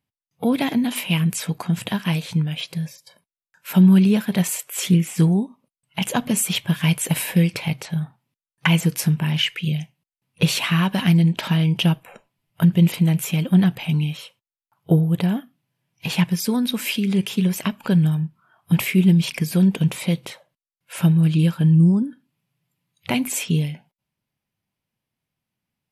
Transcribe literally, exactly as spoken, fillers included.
oder in der fernen Zukunft erreichen möchtest. Formuliere das Ziel so, als ob es sich bereits erfüllt hätte. Also zum Beispiel: Ich habe einen tollen Job und bin finanziell unabhängig. Oder: Ich habe so und so viele Kilos abgenommen und fühle mich gesund und fit. Formuliere nun dein Ziel.